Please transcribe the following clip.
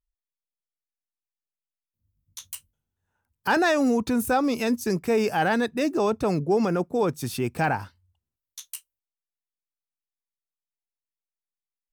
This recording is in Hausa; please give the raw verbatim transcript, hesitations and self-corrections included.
Ana yin hutun samun 'yancin kai a ranar ɗaya ga watan goma na kowace shekara.